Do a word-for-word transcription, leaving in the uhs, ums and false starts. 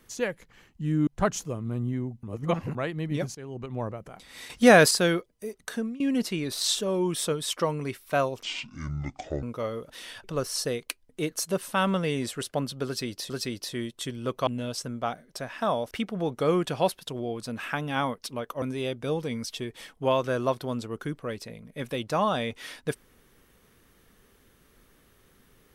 sick, you touch them and you, right? Maybe you yep. can say a little bit more about that. Yeah, so community is so, so strongly felt in the Congo. People are sick. It's the family's responsibility to, to to look on, nurse them back to health. People will go to hospital wards and hang out like on the air buildings to while their loved ones are recuperating. If they die, the